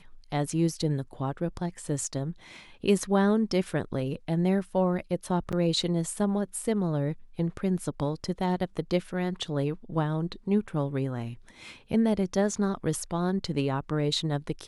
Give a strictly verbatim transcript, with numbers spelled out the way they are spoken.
as used in the quadruplex system, is wound differently, and therefore its operation is somewhat similar in principle to that of the differentially wound neutral relay, in that it does not respond to the operation of the